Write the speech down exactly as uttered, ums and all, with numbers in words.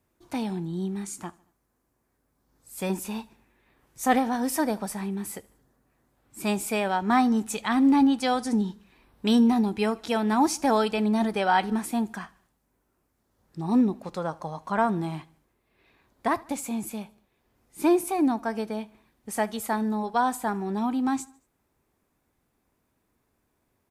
ったように言いました。先生、それは嘘でございます。先生は毎日あんなに上手にみんなの病気を治しておいでになるではありませんか。何のことだかわからんね。だって先生、先生のおかげでうさぎさんのおばあさんも治りました。